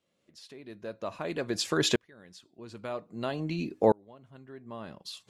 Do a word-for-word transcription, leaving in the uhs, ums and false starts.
It stated that the height of its first appearance was about ninety or one hundred miles.